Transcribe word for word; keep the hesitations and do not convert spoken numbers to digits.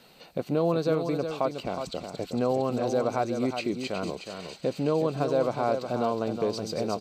If no one has ever been a podcaster, if no one has ever had a YouTube channel, if no one has ever had an online business in